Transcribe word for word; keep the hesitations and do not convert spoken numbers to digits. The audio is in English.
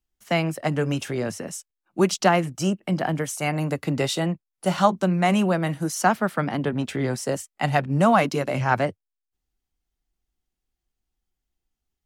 things endometriosis, which dives deep into understanding the condition to help the many women who suffer from endometriosis and have no idea they have it